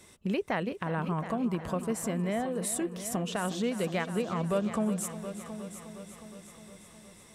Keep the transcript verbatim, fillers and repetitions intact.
Il est allé à la rencontre des professionnels, ceux qui sont chargés de garder en bonne condition